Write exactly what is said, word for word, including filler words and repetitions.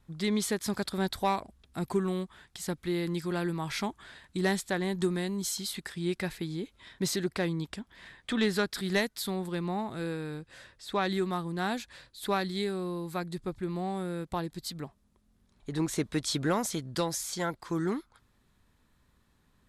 Dès mille sept cent quatre-vingt-trois, un colon qui s'appelait Nicolas Le Marchand, il a installé un domaine ici, sucrier, caféier, mais c'est le cas unique. Hein. Tous les autres îlettes sont vraiment euh, soit liées au marronnage, soit liées aux vagues de peuplement euh, par les petits blancs. Et donc ces petits blancs, c'est d'anciens colons ?